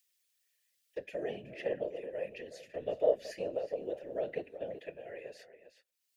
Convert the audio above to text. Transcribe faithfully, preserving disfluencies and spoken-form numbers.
The terrain generally ranges from above sea level with rugged mountain areas.